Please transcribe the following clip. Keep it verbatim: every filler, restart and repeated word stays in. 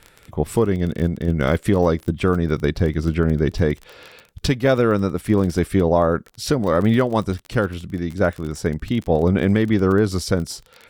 equal footing, and, and, and I feel like the journey that they take is a journey they take together, and that the feelings they feel are similar. I mean, you don't want the characters to be the, exactly the same people, and, and maybe there is a sense